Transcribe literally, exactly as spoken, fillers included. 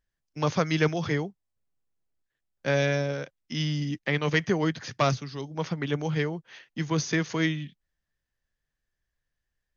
uma família morreu. É, e é em noventa e oito que se passa o jogo, uma família morreu e você foi